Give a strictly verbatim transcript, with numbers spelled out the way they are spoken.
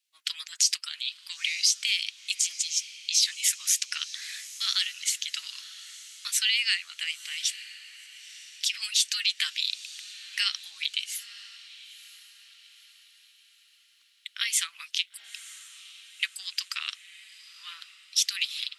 お友達とかに合流して一日一緒に過ごすとかはあるんですけど、まあ、それ以外はだいたい基本一人旅が多いです。愛さんは結構旅行とかは一人